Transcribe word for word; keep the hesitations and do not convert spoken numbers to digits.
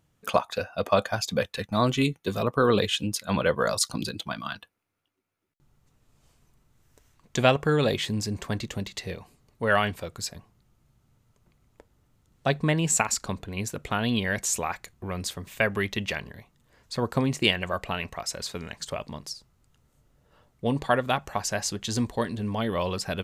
Clockta, a podcast about technology, developer relations, and whatever else comes into my mind. Developer relations in twenty twenty-two, where I'm focusing. Like many SaaS companies, the planning year at Slack runs from February to January, so we're coming to the end of our planning process for the next twelve months. One part of that process, which is important in my role as head of